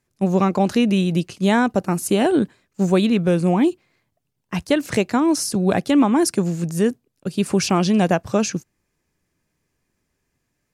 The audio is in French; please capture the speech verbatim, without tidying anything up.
Donc, vous rencontrez des, des clients potentiels, vous voyez les besoins. À quelle fréquence ou à quel moment est-ce que vous vous dites « OK, il faut changer notre approche » ou